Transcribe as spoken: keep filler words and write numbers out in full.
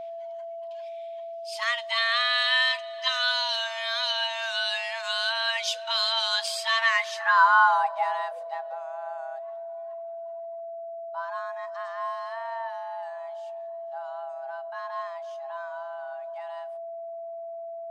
سردر داشت با سرش را گرفته بود باران اشک دور و برش را